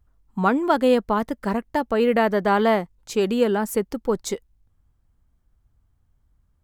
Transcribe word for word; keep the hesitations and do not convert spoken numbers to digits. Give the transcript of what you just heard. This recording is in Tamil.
மண் வகைய பாத்து கரெக்ட்டா பயிரிடாததால செடியெல்லாம் செத்துப் போச்சு.